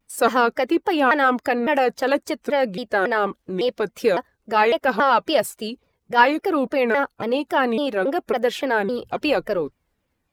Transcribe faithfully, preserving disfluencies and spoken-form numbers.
सः कतिपयानां कन्नडचलच्चित्रगीतानां नेपथ्यगायकः अपि अस्ति। गायकरूपेण अनेकानि रङ्गप्रदर्शनानि अपि अकरोत्।